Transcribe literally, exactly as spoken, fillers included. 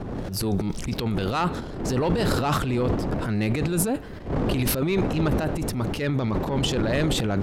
זוג פתאום ברע, זה לא בהכרח להיות הנגד לזה, כי לפעמים אם אתה תתמקם במקום שלהם, של